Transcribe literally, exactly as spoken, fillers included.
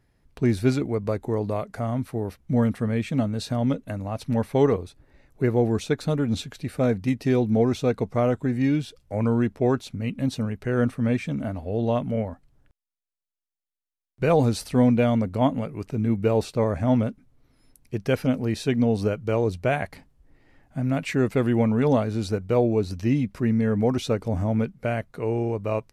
Please visit webike world dot com for more information on this helmet and lots more photos. We have over six hundred sixty-five detailed motorcycle product reviews, owner reports, maintenance and repair information, and a whole lot more. Bell has thrown down the gauntlet with the new Bell Star helmet. It definitely signals that Bell is back. I'm not sure if everyone realizes that Bell was the premier motorcycle helmet back, oh, about